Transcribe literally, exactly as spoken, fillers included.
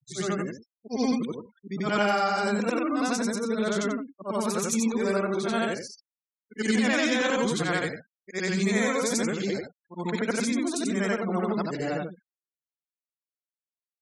Y para adentrar más en esta declaración, vamos a las cinco ideas revolucionarias. Primera idea revolucionaria: el dinero es energía, porque percibimos el dinero como una material.